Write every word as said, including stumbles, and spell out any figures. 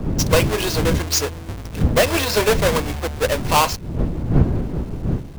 Languages are different. Languages are different when you put the impossible.